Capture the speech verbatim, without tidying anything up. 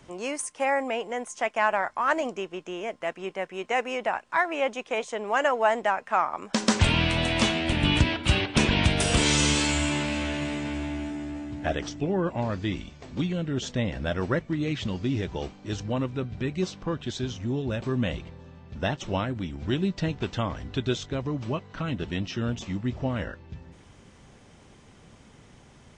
Use, care, and maintenance. Check out our awning D V D at w w w dot r v education one oh one dot com. At Explorer R V, we understand that a recreational vehicle is one of the biggest purchases you'll ever make. That's why we really take the time to discover what kind of insurance you require.